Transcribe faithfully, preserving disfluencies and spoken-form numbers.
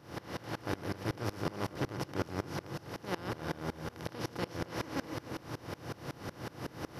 Ja, richtig.